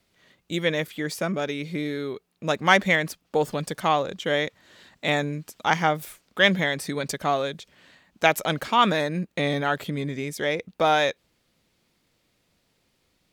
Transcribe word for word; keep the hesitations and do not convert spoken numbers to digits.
even if you're somebody who, like my parents both went to college, right? And I have grandparents who went to college. That's uncommon in our communities, right? But